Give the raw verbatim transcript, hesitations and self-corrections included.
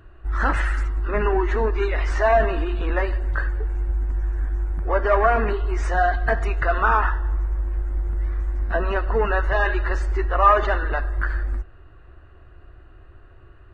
خف من وجود إحسانه إليك ودوام إساءتك معه أن يكون ذلك استدراجا لك.